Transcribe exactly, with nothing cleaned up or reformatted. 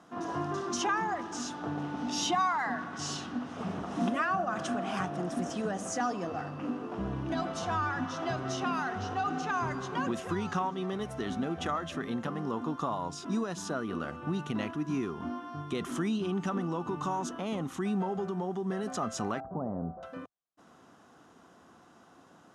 Charge! Charge! Now watch what happens with U S Cellular. No charge, no charge, no charge, no With free Call Me Minutes, there's no charge for incoming local calls. U S Cellular, we connect with you. Get free incoming local calls and free mobile-to-mobile minutes on select plans.